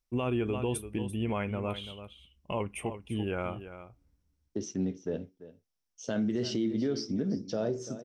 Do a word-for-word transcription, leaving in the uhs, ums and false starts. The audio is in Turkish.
Yıllar yılı dost bildiğim aynalar. Abi çok iyi ya. Kesinlikle. Sen bir de şeyi biliyorsun değil mi? Cahit Sıtkı